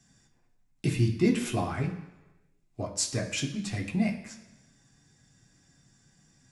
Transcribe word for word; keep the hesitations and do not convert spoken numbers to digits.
If he did fly, what step should we take next?